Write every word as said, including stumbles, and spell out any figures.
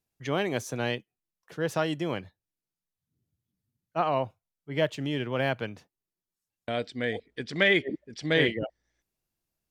joining us tonight. Chris, how you doing? Uh-oh, we got you muted. What happened? Uh, it's me. It's me. It's me.